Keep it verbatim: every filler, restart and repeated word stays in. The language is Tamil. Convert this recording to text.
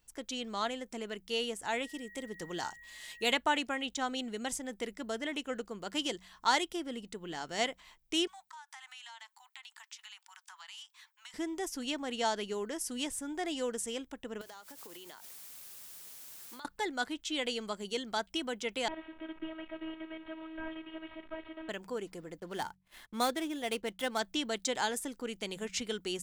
கட்சியின் மாநில தலைவர் கே எஸ் அழகிரி தெரிவித்துள்ளார். எடப்பாடி பழனிசாமியின் விமர்சனத்திற்கு பதிலடி கொடுக்கும் வகையில் அறிக்கை வெளியிட்டுள்ள அவர், திமுக தலைமையிலான கூட்டணி கட்சிகளை பொறுத்தவரை மிகுந்த சுயமரியாதையோடு சுய சிந்தனையோடு செயல்பட்டு வருவதாக கூறினார். மக்கள் மகிழ்ச்சியடையும் வகையில் மத்திய பட்ஜெட்டை கோரிக்கை விடுத்துள்ளார். மதுரையில் நடைபெற்ற மத்திய பட்ஜெட் அலசல் குறித்த நிகழ்ச்சியில் பேசிய